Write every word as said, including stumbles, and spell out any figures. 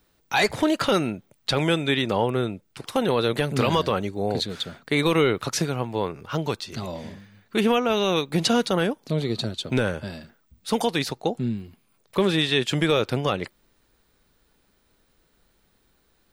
아이코닉한 장면들이 나오는 독특한 영화잖아요. 그냥 드라마도 네. 아니고. 그렇죠, 그렇죠. 그 이거를 각색을 한번 한 거지. 어. 그 히말라야가 괜찮았잖아요. 당시 괜찮았죠. 네. 네. 성과도 있었고. 음. 그러면서 이제 준비가 된 거 아닐까?